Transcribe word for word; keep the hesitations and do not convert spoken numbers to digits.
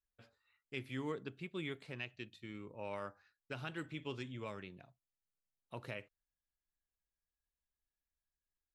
if you're the people you're connected to are the hundred people that you already know. Okay.